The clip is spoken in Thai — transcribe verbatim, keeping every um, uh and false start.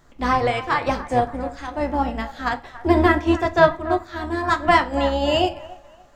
ได้เลยค่ะอยากเจอคุณลูกค้าบ่อยๆนะคะนานๆทีจะเจอคุณลูกค้าน่ารักแบบนี้